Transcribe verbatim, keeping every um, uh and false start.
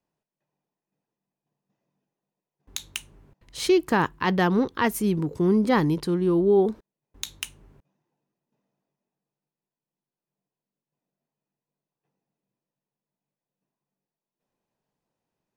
Chika, Adamu àti Ìbùkún ń jà nítorí owó.